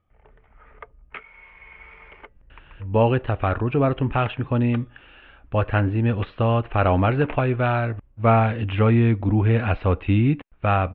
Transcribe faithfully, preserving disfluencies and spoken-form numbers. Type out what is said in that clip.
باغ تفرج رو براتون پخش میکنیم با تنظیم استاد فرامرز پایور و اجرای گروه اساتید و